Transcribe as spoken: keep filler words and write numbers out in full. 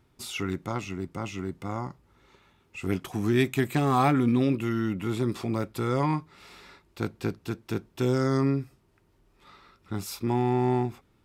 Je l'ai pas, je l'ai pas, je l'ai pas. Je vais le trouver. Quelqu'un a le nom du deuxième fondateur. Ta, ta, ta, ta, ta. Classement.